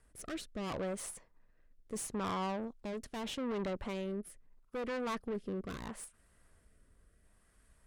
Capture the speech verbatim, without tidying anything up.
are spotless. The small, old-fashioned window panes glitter like looking glass.